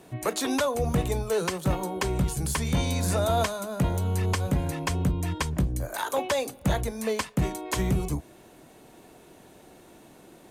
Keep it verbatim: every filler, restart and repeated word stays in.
But you know making love's always in season. I don't think I can make it to the